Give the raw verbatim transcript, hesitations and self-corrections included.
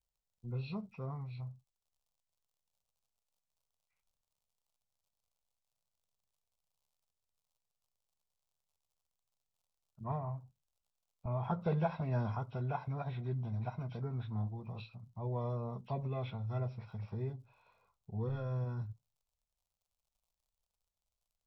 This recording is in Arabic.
بالظبط اه بالظبط. اه اه حتى اللحن، يعني حتى اللحن وحش جدا، اللحن تقريبا مش موجود اصلا، هو طبلة شغالة في الخلفية و